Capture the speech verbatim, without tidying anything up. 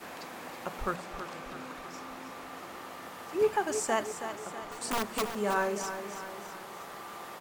a perfect purpose. Do you have a set of personal K P Is